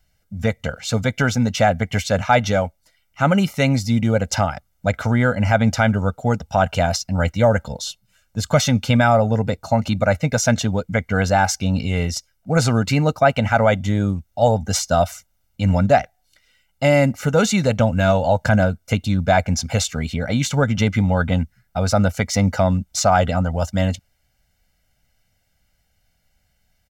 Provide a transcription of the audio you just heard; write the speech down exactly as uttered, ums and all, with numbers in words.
Victor. So Victor's in the chat. Victor said, "Hi, Joe. How many things do you do at a time, like career and having time to record the podcast and write the articles?" This question came out a little bit clunky, but I think essentially what Victor is asking is, what does the routine look like and how do I do all of this stuff in one day? And for those of you that don't know, I'll kind of take you back in some history here. I used to work at J P Morgan. I was on the fixed income side on their wealth management.